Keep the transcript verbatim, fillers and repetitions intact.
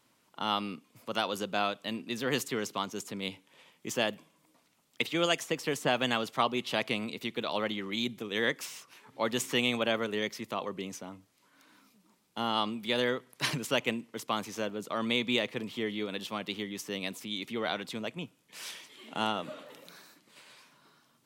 um, what that was about. And these are his two responses to me. He said, if you were like six or seven, I was probably checking if you could already read the lyrics or just singing whatever lyrics you thought were being sung. Um, the other, the second response he said was, or maybe I couldn't hear you and I just wanted to hear you sing and see if you were out of tune like me. Um,